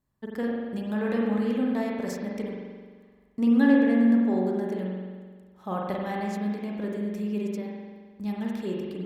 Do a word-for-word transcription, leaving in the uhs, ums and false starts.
നിങ്ങൾക്ക് നിങ്ങളുടെ മുറിയിലുണ്ടായ പ്രശ്നത്തിനും നിങ്ങൾ ഇവിടെ നിന്ന് പോകുന്നതിലും ഹോട്ടൽ മാനേജ്മെൻറ്റിനെ പ്രതിനിധീകരിച്ച് ഞങ്ങൾ ഖേദിക്കുന്നു.